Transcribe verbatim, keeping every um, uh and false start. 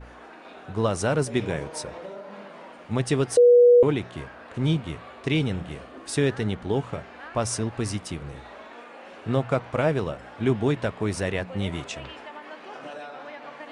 Глаза разбегаются. Мотивационные ролики, книги, тренинги – все это неплохо, посыл позитивный. Но, как правило, любой такой заряд не вечен.